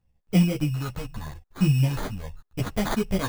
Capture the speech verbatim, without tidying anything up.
En la biblioteca, gimnasio, espacio para